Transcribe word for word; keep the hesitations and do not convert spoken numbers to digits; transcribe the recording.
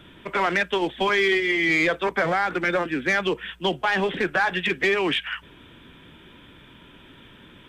O atropelamento foi atropelado, melhor dizendo, no bairro Cidade de Deus.